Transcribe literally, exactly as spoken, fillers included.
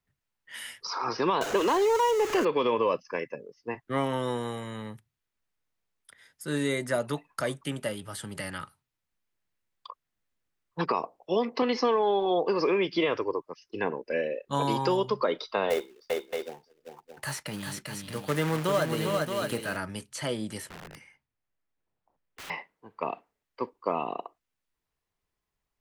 そうですね。まあ、でも内容ないんだったらどこでもドア使いたいですね。うーん。それで、じゃあ、どっか行ってみたい場所みたいな。なんか、本当にその、それこそ海きれいなとことか好きなので、離島とあか行きたいですね。あ、確かに、どこでもドアで行けたらめっちゃいいですもんね。なんか、どっか、